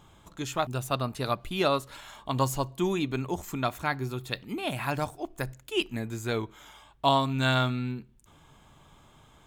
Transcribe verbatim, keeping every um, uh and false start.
geschwatzt, dass er dann Therapie ist und das hat du eben auch von der Frage gesagt, nee, halt auch ob, das geht nicht so. Und ähm,